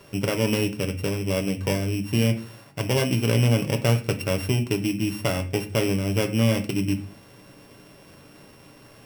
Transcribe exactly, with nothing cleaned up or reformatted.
pravomej Kerčovej vládnej koalície a bola by zrejme len otázka času, kedy by sa postavil na zadné a kedy by